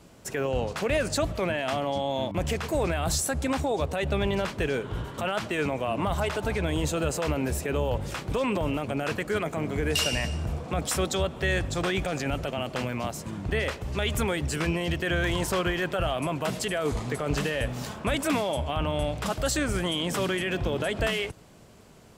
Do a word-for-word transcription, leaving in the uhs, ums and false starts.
ですけど、とりあえずちょっとね、あのーまあ、結構ね足先の方がタイトめになってるかなっていうのが、まあ、履いた時の印象ではそうなんですけど、どんどんなんか慣れていくような感覚でしたね。まあ、基礎終わってちょうどいい感じになったかなと思います。で、まあ、いつも自分で入れてるインソール入れたら、まあ、バッチリ合うって感じで、まあ、いつもあの買ったシューズにインソール入れると大体